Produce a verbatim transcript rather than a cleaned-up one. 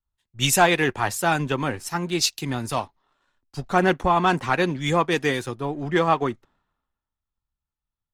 미사일을 발사한 점을 상기시키면서 북한을 포함한 다른 위협에 대해서도 우려하고 있다.